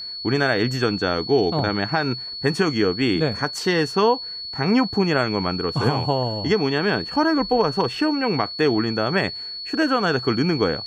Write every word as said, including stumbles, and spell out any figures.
우리나라 엘지전자하고 어. 그다음에 한 벤처기업이 네. 같이 해서 당뇨폰이라는 걸 만들었어요. 어허. 이게 뭐냐면 혈액을 뽑아서 시험용 막대에 올린 다음에 휴대전화에다 그걸 넣는 거예요.